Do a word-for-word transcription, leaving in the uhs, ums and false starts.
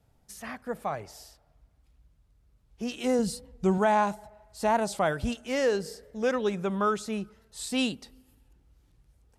sacrifice. He is the wrath satisfier. He is literally the mercy seat.